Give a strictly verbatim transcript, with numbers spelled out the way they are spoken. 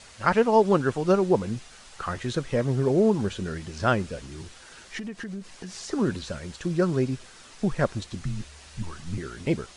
Not at all wonderful that a woman, conscious of having her own mercenary designs on you, should attribute similar designs to a young lady who happens to be your near neighbor.